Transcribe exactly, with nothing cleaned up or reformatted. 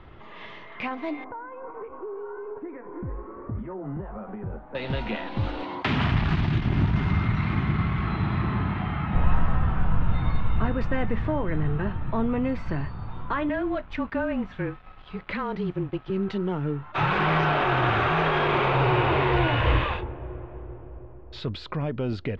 Come and find me. You'll never be the same again. I was there before, remember? On Manusa. I know what you're going through. You can't even begin to know. Subscribers get